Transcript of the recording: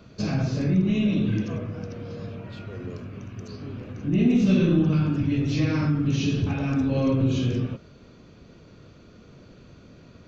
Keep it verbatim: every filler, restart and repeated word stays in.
سرسری نمیگیره، نمیذاره رو هم دیگه جمع بشه، تلمبار بشه.